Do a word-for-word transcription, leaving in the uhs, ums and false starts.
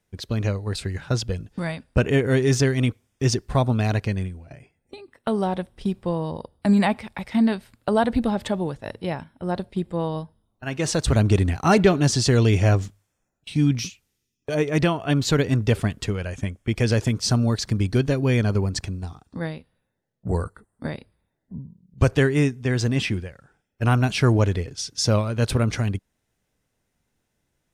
explained how it works for your husband. Right. But or is there any, is it problematic in any way? I think a lot of people, I mean, I, I kind of, a lot of people have trouble with it. Yeah. A lot of people. And I guess that's what I'm getting at. I don't necessarily have huge, I, I don't, I'm sort of indifferent to it, I think, because I think some works can be good that way and other ones cannot. Right. Work. Right. But there is, there's an issue there and I'm not sure what it is. So that's what I'm trying to